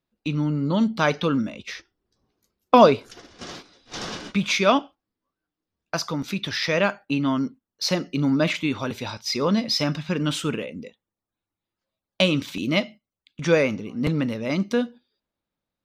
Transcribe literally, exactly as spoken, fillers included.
in un non title match. Poi P C O ha sconfitto Shera in un, sem- in un match di qualificazione sempre per no surrender. E infine Joe Hendry nel main event